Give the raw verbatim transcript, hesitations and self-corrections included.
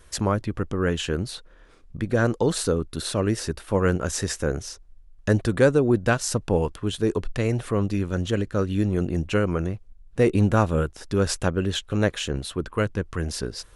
its mighty preparations, began also to solicit foreign assistance, and together with that support which they obtained from the Evangelical Union in Germany, they endeavored to establish connections with Goethe princes